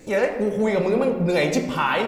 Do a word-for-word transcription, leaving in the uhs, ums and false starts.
เย้กูคุยกับมึงมันเหนื่อยชิบหาย